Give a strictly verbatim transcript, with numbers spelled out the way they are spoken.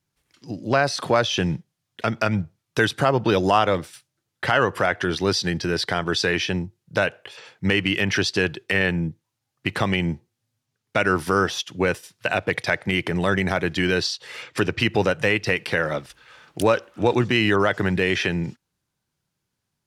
Last question. I'm, I'm, there's probably a lot of chiropractors listening to this conversation that may be interested in becoming better versed with the Epic technique and learning how to do this for the people that they take care of. What what would be your recommendation?